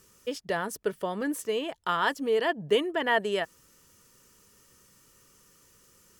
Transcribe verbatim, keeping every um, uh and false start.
اس dance performance نے آج میرا دن بنا دیا۔